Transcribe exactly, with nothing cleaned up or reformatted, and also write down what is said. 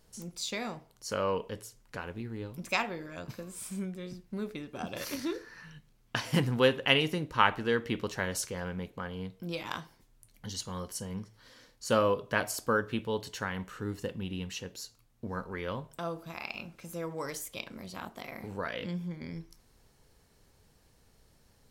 It's true. So it's got to be real. It's got to be real because there's movies about it. And with anything popular, people try to scam and make money. Yeah. It's just one of those things. So that spurred people to try and prove that mediumships weren't real. Okay. Because there were scammers out there. Right. Mm-hmm.